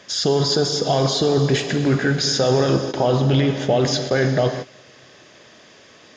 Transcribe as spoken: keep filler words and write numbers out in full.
Sources also distributed several possibly falsified documents.